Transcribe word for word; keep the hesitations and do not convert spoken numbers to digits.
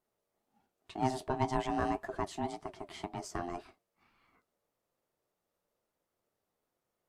Czy Jezus powiedział, że mamy kochać ludzi tak jak siebie samych?